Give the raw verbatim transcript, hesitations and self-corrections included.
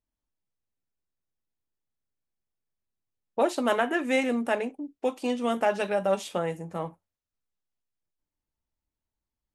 Poxa, mas nada a ver, ele não tá nem com um pouquinho de vontade de agradar os fãs, então.